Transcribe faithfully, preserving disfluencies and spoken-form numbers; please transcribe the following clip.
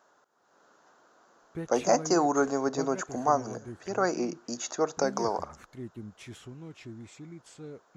Поднятие уровня в одиночку манга. Первая и четвертая глава. В третьем часу ночи веселиться